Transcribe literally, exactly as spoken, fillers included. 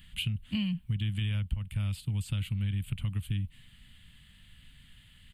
Mm. We do video, podcast, or social media photography.